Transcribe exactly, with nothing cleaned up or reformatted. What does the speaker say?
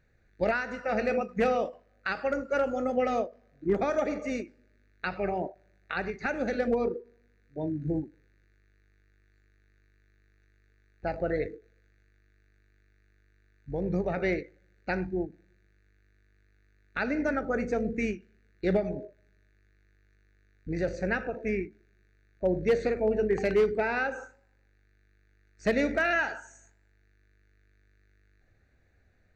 पराजित हेले मध्य आपणकर मनोबल दृढ़ रही आपण आज ठारू हेले मोर बंधु। तापरे बंधु भावे तांकु आलिंगन करिसंती एवं निज सेनापति को उद्देश्य कहते सेल्यूकास सेल्यूकास